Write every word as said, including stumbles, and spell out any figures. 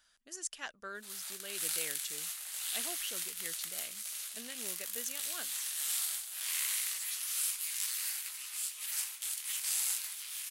Missus Catbird was delayed a day or two. I hope she'll get here today, and then we'll get busy at once.